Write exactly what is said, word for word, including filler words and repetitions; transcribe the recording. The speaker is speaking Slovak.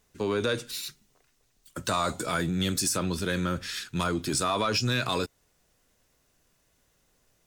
povedať, tak aj Nemci samozrejme majú tie závažné, ale